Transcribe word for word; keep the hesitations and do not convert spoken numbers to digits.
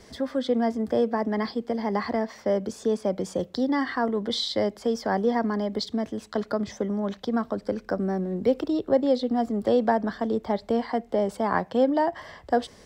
شوفوا جينواز نتاعي بعد ما نحيت لها الاحراف بالسياسه بسكينه، حاولوا باش تسيسوا عليها معناها باش ما تلصقلكمش في المول كما قلت لكم من بكري. وهذه جينواز نتاعي بعد ما خليتها ارتاحت ساعه كامله. طب